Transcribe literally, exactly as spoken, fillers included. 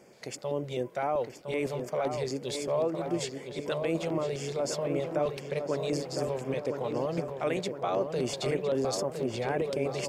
questão ambiental, e aí vamos falar de resíduos sólidos e também de uma legislação ambiental que preconiza o desenvolvimento econômico, além de pautas de regularização fundiária que ainda